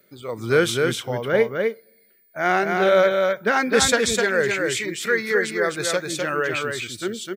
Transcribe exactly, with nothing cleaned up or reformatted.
of this with Huawei. And uh, then the second generation. You see, in three years we have the second generation system.